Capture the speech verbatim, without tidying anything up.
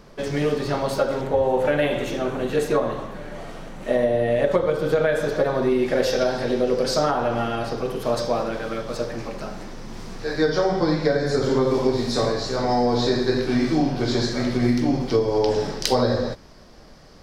venti minuti siamo stati un po' frenetici in alcune gestioni eh, e poi per tutto il resto speriamo di crescere anche a livello personale, ma soprattutto la squadra, che è la cosa più importante. Senti, facciamo un po' di chiarezza sulla tua posizione, Siamo, si è detto di tutto, si è scritto di tutto, qual è?